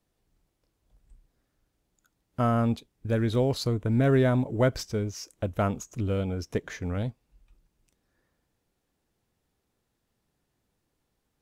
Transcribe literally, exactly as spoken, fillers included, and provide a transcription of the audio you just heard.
And there is also the Merriam-Webster's Advanced Learners Dictionary.